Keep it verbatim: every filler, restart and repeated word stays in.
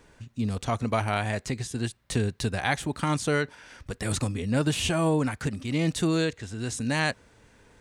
you know, talking about how I had tickets to the to, to the actual concert, but there was going to be another show and I couldn't get into it because of this and that.